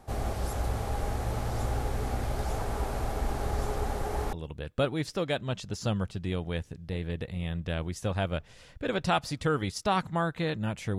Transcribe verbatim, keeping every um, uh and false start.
A little bit, but we've still got much of the summer to deal with, David, and uh, we still have a bit of a topsy-turvy stock market. Not sure